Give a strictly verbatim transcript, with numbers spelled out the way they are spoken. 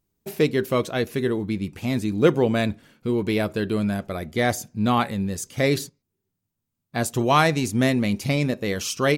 figured, folks, I figured it would be the pansy liberal men who will be out there doing that, but I guess not in this case. As to why these men maintain that they are straight,